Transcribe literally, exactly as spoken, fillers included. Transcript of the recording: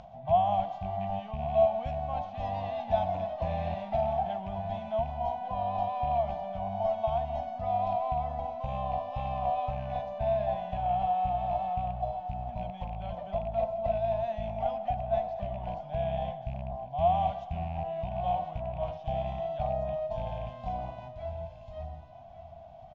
March to the viola with Mashiach it came. There will be no more wars, no more lions roar. In the Mikdash built a flame, we'll give thanks to his name. March to the viola with Mashiach it came.